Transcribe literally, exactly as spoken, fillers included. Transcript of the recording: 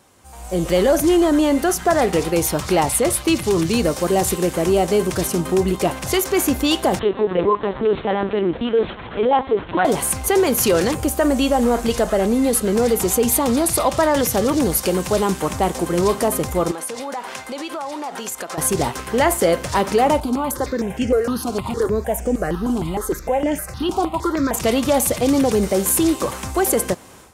Entre los lineamientos para el regreso a clases, difundido por la Secretaría de Educación Pública, se especifica que cubrebocas no estarán permitidos en las escuelas. Se menciona que esta medida no aplica para niños menores de seis años o para los alumnos que no puedan portar cubrebocas de forma segura debido a una discapacidad. La S E P aclara que no está permitido el uso de cubrebocas con válvula en las escuelas, ni tampoco de mascarillas N noventa y cinco, pues esta